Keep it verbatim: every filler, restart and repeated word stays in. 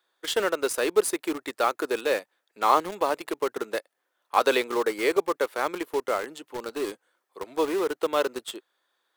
வருஷம் நடந்த cyber security தாக்குதல்ல நானும் பாதிக்கப்பட்டிருந்தேன். அதுல எங்களோட ஏகப்பட்ட ஃபேமிலி போட்டோ அழிஞ்சு போனது ரொம்பவே வருத்தமா இருந்துச்சு.